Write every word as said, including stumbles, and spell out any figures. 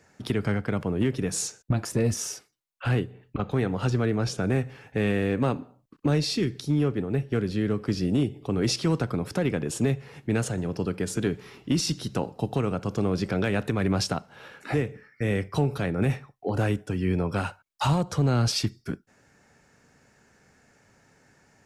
生きる科学ラボのゆうきです。マックスです。はい。まあ、今夜も始まりましたね。えー、まあ、毎週金曜日のね、夜じゅうろくじに、この意識オタクの二人がですね、皆さんにお届けする意識と心が整う時間がやってまいりました。はい、で、えー、今回のね、お題というのが、パートナーシップ。